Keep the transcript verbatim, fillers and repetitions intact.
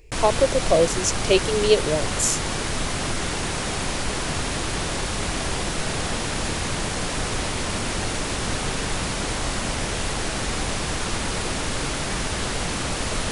Papa proposes taking me at once.